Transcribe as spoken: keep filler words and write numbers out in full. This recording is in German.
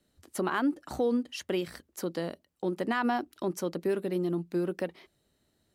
zum Endkunden, sprich zu den Unternehmen und zu den Bürgerinnen und Bürgern.